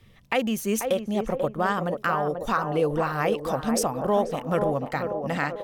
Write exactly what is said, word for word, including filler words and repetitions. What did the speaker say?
ไอ้ Disease X เนี่ยปรากฏว่ามันเอาความเลวร้ายของทั้งสองโรคเนี่ยมารวมกันนะคะ